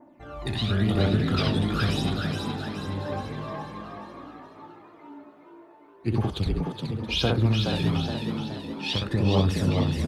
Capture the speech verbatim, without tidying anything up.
It's very like Et pourtant, chaque chaque chaque chaque